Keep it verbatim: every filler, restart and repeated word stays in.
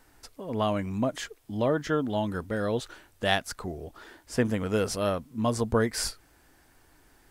allowing much larger, longer barrels. That's cool. Same thing with this. Uh, muzzle brakes